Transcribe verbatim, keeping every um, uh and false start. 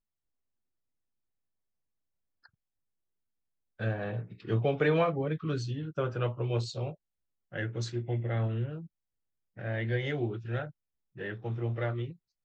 É, eu comprei um agora, inclusive, estava tendo uma promoção, aí eu consegui comprar um, é, e ganhei o outro, né? E aí eu comprei um para mim.